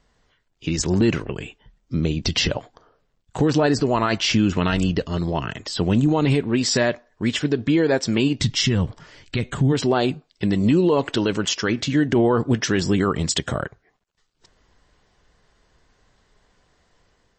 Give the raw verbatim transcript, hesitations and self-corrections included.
It is literally made to chill. Coors Light is the one I choose when I need to unwind. So when you want to hit reset, reach for the beer that's made to chill. Get Coors Light in the new look delivered straight to your door with Drizzly or Instacart.